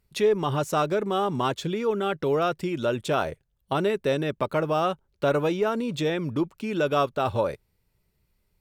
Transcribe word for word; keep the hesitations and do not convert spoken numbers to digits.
જે મહાસાગરમાં માછલીઓના ટોળાથી લલચાય, અને તેને પકડવા, તરવૈયાની જેમ ડૂબકી લગાવતા હોય.